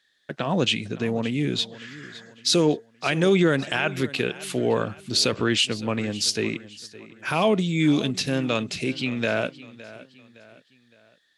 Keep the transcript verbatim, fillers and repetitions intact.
technology that they want to use. So I know you're an advocate for the separation of money and state. How do you intend on taking that